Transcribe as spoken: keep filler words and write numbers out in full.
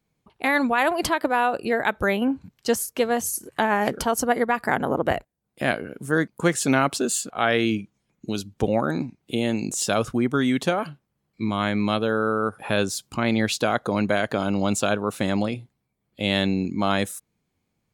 Aaron, why don't we talk about your upbringing? Just give us, uh, sure. tell us about your background a little bit. Yeah, very quick synopsis. I was born in South Weber, Utah. My mother has Pioneer stock going back on one side of her family, and my